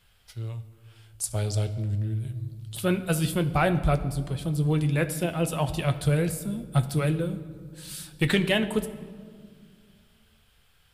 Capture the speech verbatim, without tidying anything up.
für zwei Seiten Vinyl eben. Ich fand, also ich fand beiden Platten super. Ich fand sowohl die letzte als auch die aktuellste, aktuelle. Wir können gerne kurz